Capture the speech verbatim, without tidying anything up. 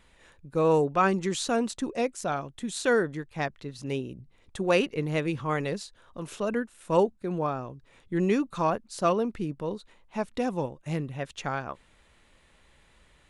Go, bind your sons to exile, to serve your captives' need, to wait in heavy harness on fluttered folk and wild, your new-caught sullen peoples, half devil and half child.